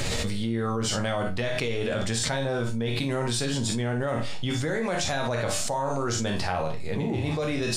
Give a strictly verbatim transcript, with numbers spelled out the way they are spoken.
years or now a decade of just kind of making your own decisions and being on your own. You very much have like a farmer's mentality. I mean, Ooh. anybody that's